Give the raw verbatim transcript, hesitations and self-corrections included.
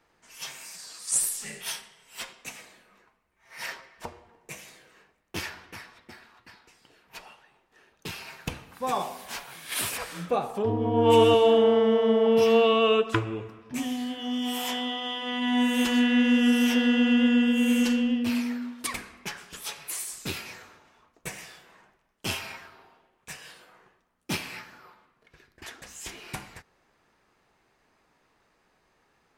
Fa, fa, fa, tu, mi,